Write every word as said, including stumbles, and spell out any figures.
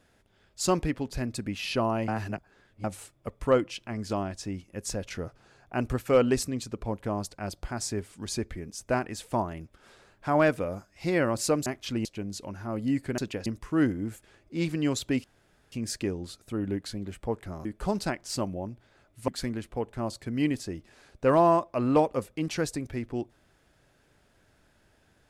Some people tend to be shy and have approach anxiety, et cetera, and prefer listening to the podcast as passive recipients. That is fine. However, here are some actually suggestions on how you can suggest improve even your speaking skills through Luke's English Podcast. You contact someone via Luke's English Podcast community. There are a lot of interesting people